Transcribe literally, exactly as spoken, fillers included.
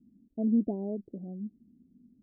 and he bowed to him.